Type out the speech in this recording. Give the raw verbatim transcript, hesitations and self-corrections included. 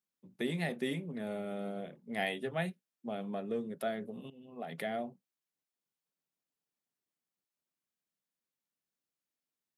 một tiếng, hai tiếng, ờ, ngày chứ mấy, mà mà lương người ta cũng lại cao.